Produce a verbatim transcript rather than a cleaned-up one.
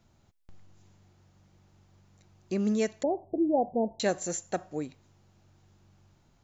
и мне так приятно общаться с тобой